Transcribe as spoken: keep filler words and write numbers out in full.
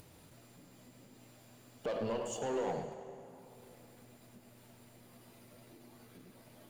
but not for long.